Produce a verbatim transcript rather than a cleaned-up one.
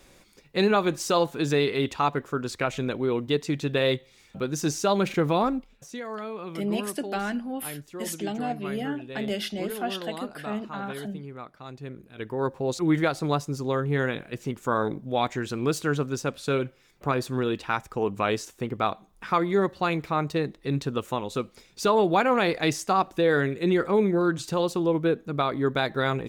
in and of itself is a, a topic for discussion that we will get to today. But this is Selma Siobhan, C R O of Der nächste Bahnhof ist Langerwehe an der Schnellfahrstrecke Köln-Aachen. We've got some lessons to learn here, and I think for our watchers and listeners of this episode, probably some really tactical advice to think about how you're applying content into the funnel. So, Selma, why don't I, I stop there and in your own words, tell us a little bit about your background